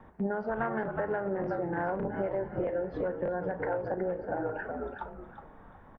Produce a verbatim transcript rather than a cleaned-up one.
No solamente las mencionadas mujeres dieron su ayuda a la causa libertadora.